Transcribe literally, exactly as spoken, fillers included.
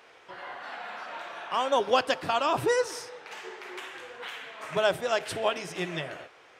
I don't know what the cutoff is, but I feel like twenty's in there.